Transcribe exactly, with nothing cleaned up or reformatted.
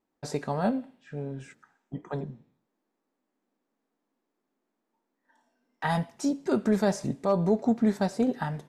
C'est quand même. Je, je- il prenait un petit peu plus facile, pas beaucoup plus facile, un